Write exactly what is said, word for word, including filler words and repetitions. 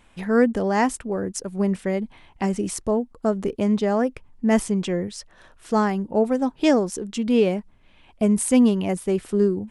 He heard the last words of Winfried as he spoke of the angelic messengers flying over the hills of Judea and singing as they flew.